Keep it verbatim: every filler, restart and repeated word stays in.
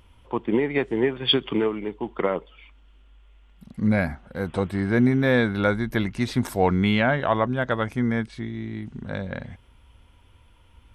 από την ίδια την ίδρυση του νεοελληνικού κράτους. Ναι, ε, το ότι δεν είναι δηλαδή τελική συμφωνία, αλλά μια καταρχήν έτσι... Ε...